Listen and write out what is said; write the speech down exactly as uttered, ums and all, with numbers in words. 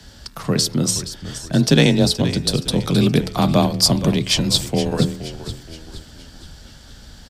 Christmas. And today I just wanted to talk a little bit about some predictions for